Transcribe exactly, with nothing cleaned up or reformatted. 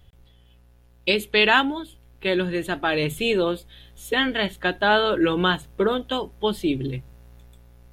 Esperamos que los desaparecidos sean rescatados lo más pronto posible.